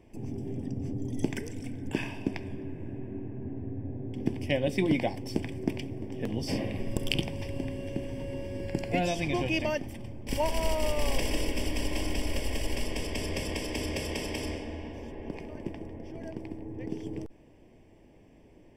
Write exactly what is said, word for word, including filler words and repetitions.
Okay, let's see what you got. Hills. It's uh, spooky month! Whoa!